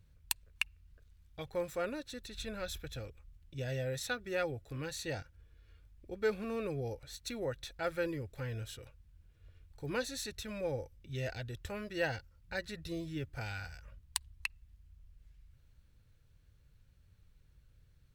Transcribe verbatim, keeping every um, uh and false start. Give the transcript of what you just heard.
Okomfo-Anokye Teaching Hospital Yayaresabea wɔ Kumasi a wobɛhunu no wɔ Stewart Avenue kwan no so. Kumasi City Mall yɛ adetombea a agye din yie paa.